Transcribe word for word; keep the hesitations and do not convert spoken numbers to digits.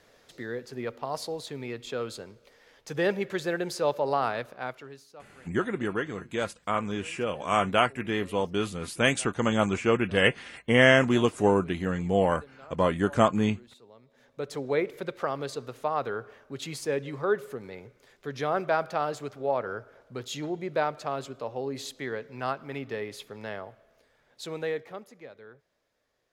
Spirit to the apostles whom he had chosen. To them he presented himself alive after his suffering. You're going to be a regular guest on this show, on Doctor Dave's All Business. Thanks for coming on the show today, and we look forward to hearing more about your company. But to wait for the promise of the Father, which he said, you heard from me. For John baptized with water, but you will be baptized with the Holy Spirit not many days from now. So when they had come together...